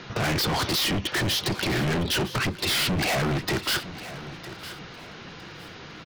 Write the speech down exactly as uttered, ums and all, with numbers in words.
als auch die Südküste gehören zur britischen Heritage.